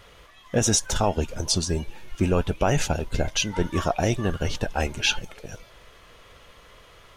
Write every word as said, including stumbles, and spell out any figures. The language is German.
Es ist traurig anzusehen, wie Leute Beifall klatschen, wenn ihre eigenen Rechte eingeschränkt werden.